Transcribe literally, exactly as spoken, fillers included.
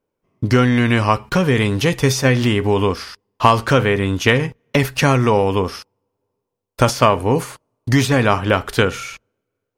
Gönlünü Hakk'a verince teselli bulur. Halka verince efkarlı olur. Tasavvuf güzel ahlaktır.